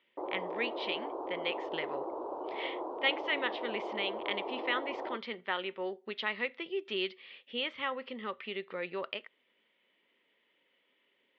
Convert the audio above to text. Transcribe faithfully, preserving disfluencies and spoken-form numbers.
and reaching the next level. Thanks so much for listening, and if you found this content valuable, which I hope that you did, here's how we can help you to grow your ex-